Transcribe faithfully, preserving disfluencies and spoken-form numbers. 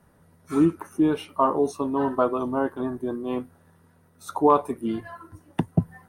Weak fish are also known by the American Indian name squattegee.